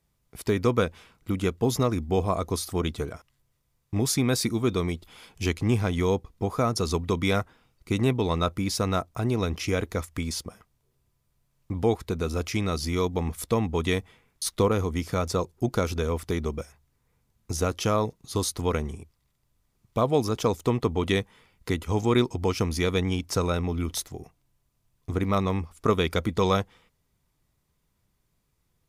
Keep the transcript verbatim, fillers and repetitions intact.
V tej dobe ľudia poznali Boha ako stvoriteľa. Musíme si uvedomiť, že kniha Jób pochádza z obdobia, keď nebola napísaná ani len čiarka v písme. Boh teda začína s Jóbom v tom bode, z ktorého vychádzal u každého v tej dobe. Začal zo stvorení. Pavol začal v tomto bode, keď hovoril o Božom zjavení celému ľudstvu. V Rimanom v prvej kapitole